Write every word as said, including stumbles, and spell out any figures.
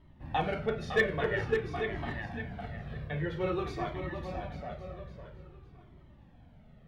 I'm going to put the stick in my hand. Stick, stick in my hand. And here's what it looks like. What it looks like.